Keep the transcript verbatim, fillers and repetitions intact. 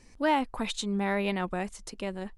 Where? Questioned Mary and Alberta together.